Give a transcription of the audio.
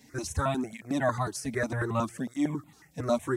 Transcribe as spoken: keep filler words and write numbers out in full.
for this time that you knit our hearts together in love for you and love for